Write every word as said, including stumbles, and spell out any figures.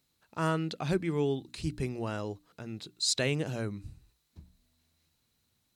And I hope you're all keeping well and staying at home.